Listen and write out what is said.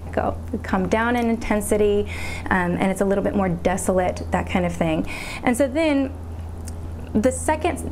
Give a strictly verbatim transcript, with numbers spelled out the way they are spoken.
Go come down in intensity, um, and it's a little bit more desolate, that kind of thing. And so then the second